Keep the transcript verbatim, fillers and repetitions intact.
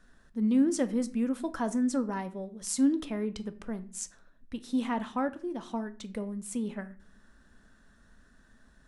The news of his beautiful cousin's arrival was soon carried to the prince, but he had hardly the heart to go and see her.